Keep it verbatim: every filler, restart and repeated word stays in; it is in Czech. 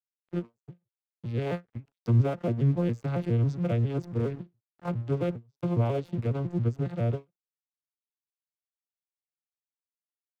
že v tom základním boji sahat jenom zbraní a zbroj a dohled toho válečníka tam vůbec nechrádal.